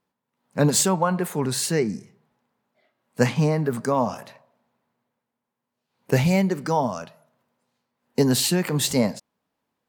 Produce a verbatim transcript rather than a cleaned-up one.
And it's so wonderful to see the hand of God. The hand of God in the circumstance